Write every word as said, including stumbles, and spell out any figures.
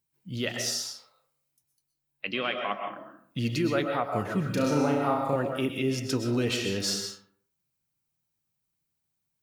Yes. I do like popcorn. You do like popcorn. Who doesn't like popcorn? It is delicious.